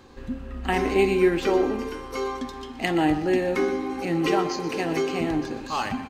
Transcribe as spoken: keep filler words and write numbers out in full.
I'm eighty years old, and I live in Johnson County, Kansas. Hi,